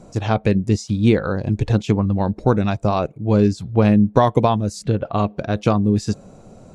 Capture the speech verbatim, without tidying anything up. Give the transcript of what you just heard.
that happened this year, and potentially one of the more important, I thought, was when Barack Obama stood up at John Lewis's